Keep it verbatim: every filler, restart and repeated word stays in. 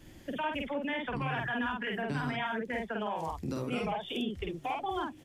Svaki put nešto korak naprijed da znamo javiti nešto novo. Dobro. I baš istim. Popolno.